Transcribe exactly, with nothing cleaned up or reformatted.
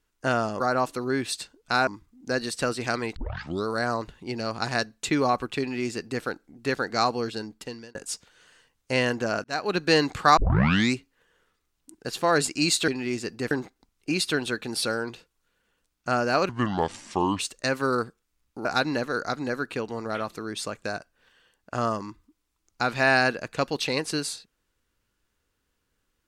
uh, right off the roost. I, that just tells you how many were around. You know, I had two opportunities at different different gobblers in ten minutes. And uh, that would have been probably, as far as Eastern opportunities at different Easterns are concerned, uh, that would have been my first ever. I've never, I've never killed one right off the roost like that. Um, I've had a couple chances.